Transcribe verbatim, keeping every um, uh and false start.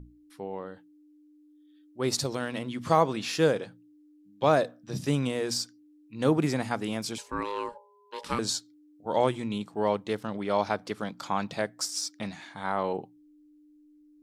for ways to learn, and you probably should. But the thing is, nobody's going to have the answers for you because we're all unique, we're all different, we all have different contexts and how